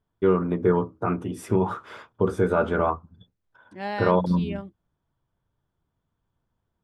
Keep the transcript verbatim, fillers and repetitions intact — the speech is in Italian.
Io ne bevo tantissimo, forse esagero, Eh, però anch'io.